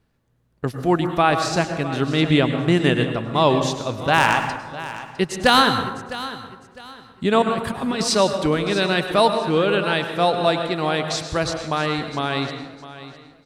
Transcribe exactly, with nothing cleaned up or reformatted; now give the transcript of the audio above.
or forty-five seconds, or maybe a minute at the most of that, it's done. It's done. You know, I caught myself doing it, and I felt good, and I felt like, you know, I expressed my my